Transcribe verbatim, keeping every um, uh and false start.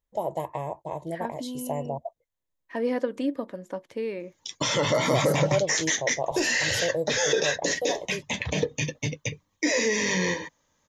about that app, but I've never have actually you, signed up. Have you heard of Depop and stuff too? Yes, I've heard of Depop, but oh, I'm so over Depop. I feel like Depop...